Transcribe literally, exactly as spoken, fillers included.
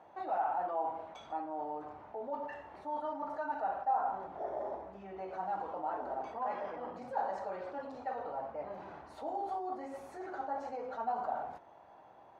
例えばあのあの思想像もつかなかった理由で叶うこともあるからって書いたけど、実は私これ人に聞いたことがあって、想像を絶する形で叶うから